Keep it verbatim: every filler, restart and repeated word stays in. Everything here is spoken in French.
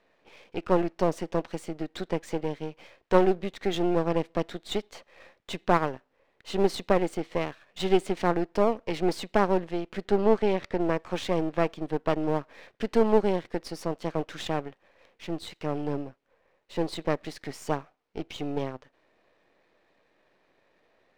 Et quand le temps s'est empressé de tout accélérer, dans le but que je ne me relève pas tout de suite, tu parles. Je ne me suis pas laissé faire. J'ai laissé faire le temps et je ne me suis pas relevée. Plutôt mourir que de m'accrocher à une vague qui ne veut pas de moi. Plutôt mourir que de se sentir intouchable. Je ne suis qu'un homme. Je ne suis pas plus que ça. Et puis merde.